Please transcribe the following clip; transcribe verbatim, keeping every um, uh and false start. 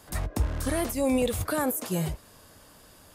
Радиомир в Канске.